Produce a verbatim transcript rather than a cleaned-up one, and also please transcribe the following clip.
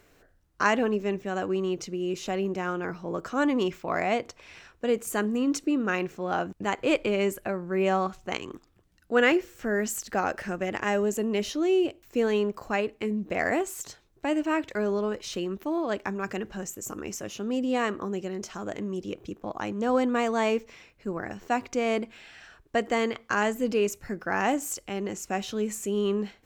I don't even feel that we need to be shutting down our whole economy for it, but it's something to be mindful of, that it is a real thing. When I first got COVID, I was initially feeling quite embarrassed by the fact, or a little bit shameful. Like, I'm not going to post this on my social media. I'm only going to tell the immediate people I know in my life who were affected. But then as the days progressed, and especially seeing